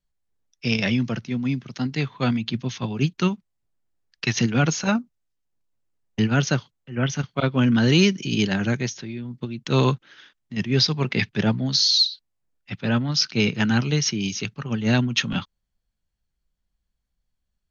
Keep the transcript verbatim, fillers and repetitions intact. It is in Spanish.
Eh, hay un partido muy importante, juega mi equipo favorito, que es el Barça. El Barça, el Barça juega con el Madrid y la verdad que estoy un poquito nervioso porque esperamos, esperamos que ganarles y si es por goleada mucho mejor.